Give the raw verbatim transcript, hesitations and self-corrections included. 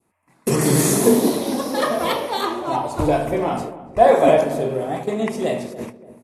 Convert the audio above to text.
No, scusate, fermate. Dai, guarda questo problema, è che nel silenzio.